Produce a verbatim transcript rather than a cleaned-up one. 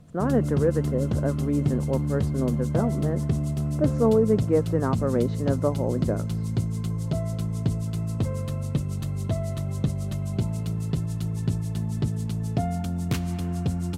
It's not a derivative of reason or personal development, but solely the gift and operation of the Holy Ghost.